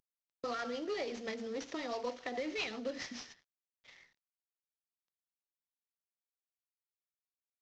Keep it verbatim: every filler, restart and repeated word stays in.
lá no inglês, mas no espanhol eu vou ficar devendo.